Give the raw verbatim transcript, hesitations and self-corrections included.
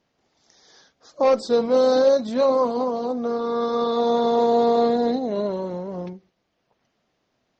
فاطمه جانم